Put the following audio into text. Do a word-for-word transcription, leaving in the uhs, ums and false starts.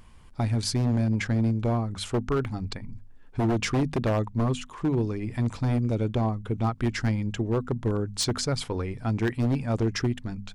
I have seen men training dogs for bird hunting, who would treat the dog most cruelly and claim that a dog could not be trained to work a bird successfully under any other treatment.